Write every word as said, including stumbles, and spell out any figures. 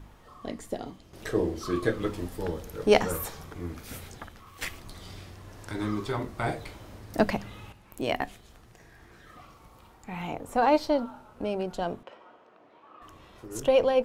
like so. Cool, so you kept looking forward. Yes. Mm. And then the jump back. Okay, yeah. All right, so I should maybe jump straight leg